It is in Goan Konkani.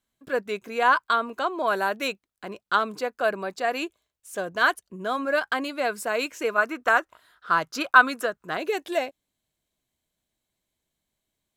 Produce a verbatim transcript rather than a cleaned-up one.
प्रतिक्रिया आमकां मोलादीक आनी आमचे कर्मचारी सदांच नम्र आनी वेवसायीक सेवा दितात हाची आमी जतनाय घेतले.